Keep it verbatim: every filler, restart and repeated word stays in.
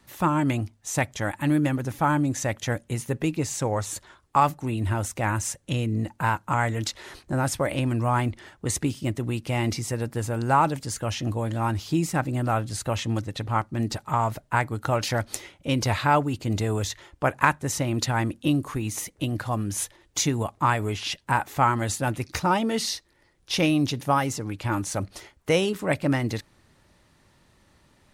farming sector. And remember, the farming sector is the biggest source of greenhouse gas in uh, Ireland. And that's where Eamon Ryan was speaking at the weekend. He said that there's a lot of discussion going on. He's having a lot of discussion with the Department of Agriculture into how we can do it, but at the same time increase incomes to Irish uh, farmers. Now, the Climate Change Advisory Council, they've recommended